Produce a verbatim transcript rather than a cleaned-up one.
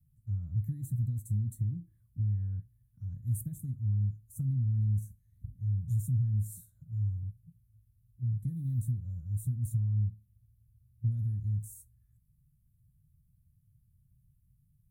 uh, I'm curious if it does to you too, where uh, especially on Sunday mornings and just sometimes um, getting into a, a certain song, whether it's